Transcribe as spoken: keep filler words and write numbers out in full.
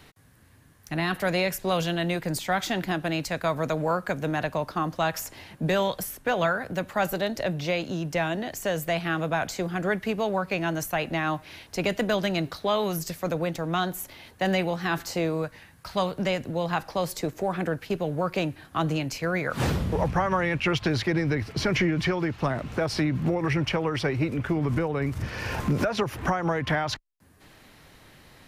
And after the explosion, a new construction company took over the work of the medical complex. Bill Spiller, the president of J E Dunn, says they have about two hundred people working on the site now to get the building enclosed for the winter months. Then they will have to Close, they will have close to four hundred people working on the interior. Our primary interest is getting the central utility plant. That's the boilers and chillers that heat and cool the building. That's our primary task.